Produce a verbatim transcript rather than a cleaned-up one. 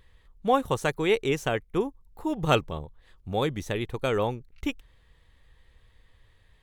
মই সঁচাকৈয়ে এই ছাৰ্টটো খুব ভাল পাওঁ। মই বিচাৰি থকা ৰং ঠিক